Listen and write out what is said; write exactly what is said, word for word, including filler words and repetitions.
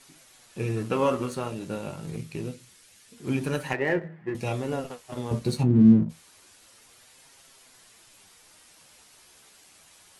إيه ده برضه سهل ده يعني كده. قول لي ثلاث حاجات بتعملها لما بتصحى من النوم.